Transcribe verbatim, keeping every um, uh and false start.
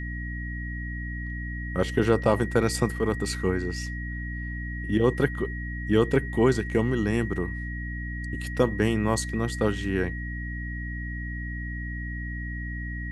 Acho que eu já estava interessado por outras coisas. E outra, co- e outra coisa que eu me lembro, e que também, nossa, que nostalgia.